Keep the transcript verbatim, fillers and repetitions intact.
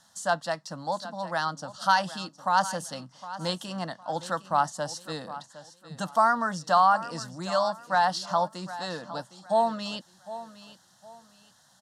subject to multiple rounds of high-heat processing, making it an ultra-processed food. The farmer's dog is real, fresh, healthy food with whole meat,